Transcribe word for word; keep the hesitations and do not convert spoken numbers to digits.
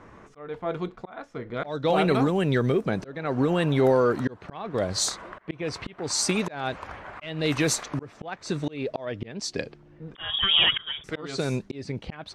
Certified Hood Classic. Are going to ruin your movement. They're going to ruin your your progress because people see that and they just reflexively are against it. This person is encapsulated.